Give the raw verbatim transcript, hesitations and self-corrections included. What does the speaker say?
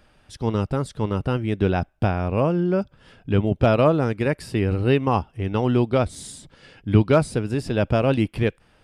Ce qu'on entend, ce qu'on entend vient de la parole. Le mot parole en grec, c'est rhéma et non logos. Logos, ça veut dire c'est la parole écrite.